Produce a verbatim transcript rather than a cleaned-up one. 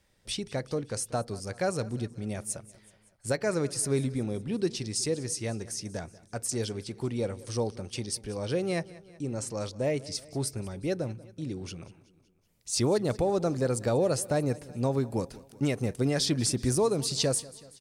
сообщит, как только статус заказа будет меняться. Заказывайте свои любимые блюда через сервис Яндекс.Еда. Отслеживайте курьеров в желтом через приложение и наслаждайтесь вкусным обедом или ужином. Сегодня поводом для разговора станет Новый год. Нет-нет, вы не ошиблись эпизодом, сейчас